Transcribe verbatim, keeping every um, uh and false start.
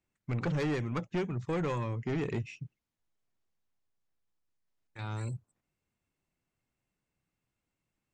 Mình có thể về mình bắt chước mình phối đồ kiểu vậy. Trời